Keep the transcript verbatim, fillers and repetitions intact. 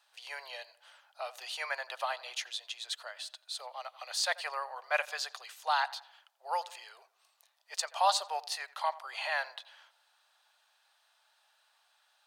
the union of the human and divine natures in Jesus Christ. So on a, on a secular or metaphysically flat worldview, it's impossible to comprehend